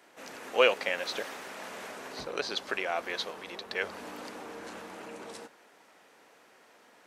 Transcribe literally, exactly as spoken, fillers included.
oil canister. So this is pretty obvious what we need to do.